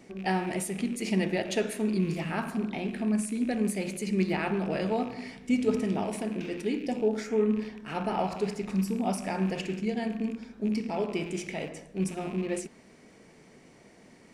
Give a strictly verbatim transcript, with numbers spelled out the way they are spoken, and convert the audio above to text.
Ähm, es ergibt sich eine Wertschöpfung im Jahr von ein Komma siebenundsechzig Milliarden Euro, die durch den laufenden Betrieb der Hochschulen, aber auch durch die Konsumausgaben der Studierenden und die Bautätigkeit unserer Universität